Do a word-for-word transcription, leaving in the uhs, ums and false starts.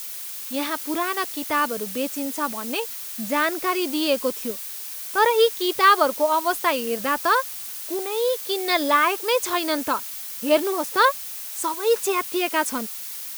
यहाँ पुराना किताबहरू बेचिन्छ भन्ने जानकारी दिइएको थियो तर यी किताबहरूको अवस्था हेर्दा त कुनै किन्न लायक नै छैनन् त। हेर्नुहोस् त, सबै च्यातिएका छन्।